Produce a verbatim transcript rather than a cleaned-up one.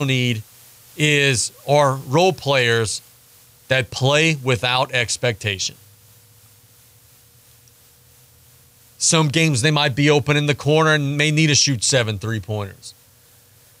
need is are role players that play without expectation. Some games they might be open in the corner and may need to shoot seven three-pointers.